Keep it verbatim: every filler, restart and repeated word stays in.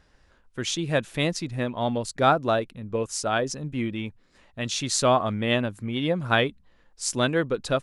For she had fancied him almost godlike in both size and beauty, and she saw a man of medium height, slender but tough